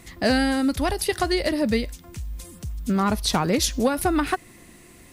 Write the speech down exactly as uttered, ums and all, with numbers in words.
متورط في قضية إرهابية، ما عرفتش علاش. وفما حتى